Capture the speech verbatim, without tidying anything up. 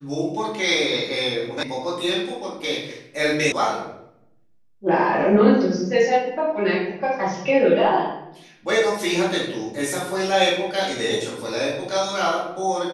boom porque eh, en poco tiempo, porque el medieval. Claro, ¿no? Entonces esa época fue una época casi que dorada. Bueno, fíjate tú, esa fue la época, y de hecho fue la época dorada